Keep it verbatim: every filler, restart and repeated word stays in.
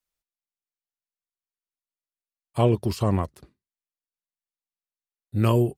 Alkusanat. No